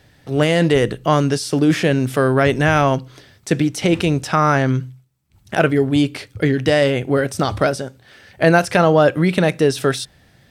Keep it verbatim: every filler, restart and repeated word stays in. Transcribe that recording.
landed on this solution for right now to be taking time out of your week or your day where it's not present. And that's kind of what Reconnect is for